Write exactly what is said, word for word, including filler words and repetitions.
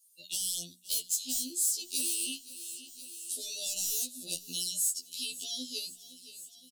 Um, it tends to be, from what I've witnessed, people who